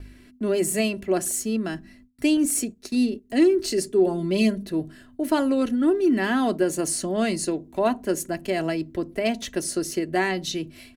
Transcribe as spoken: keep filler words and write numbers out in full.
No exemplo acima, tem-se que, antes do aumento, o valor nominal das ações ou cotas daquela hipotética sociedade